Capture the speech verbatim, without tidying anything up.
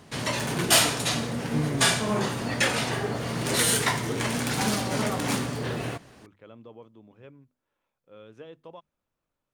والكلام ده برضو مهم. آه، زائد طبعا